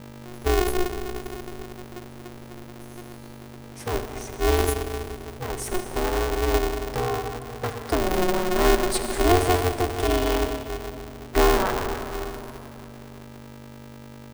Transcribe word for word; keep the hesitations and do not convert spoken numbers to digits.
そうですね。まあそこと、あとは何でしょう、プレゼント系が